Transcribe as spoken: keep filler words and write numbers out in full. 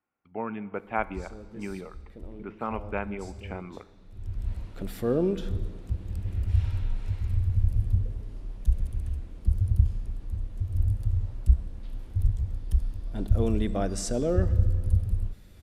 Born in Batavia, so New York, the son of Daniel Chandler. Confirmed. And only by the seller.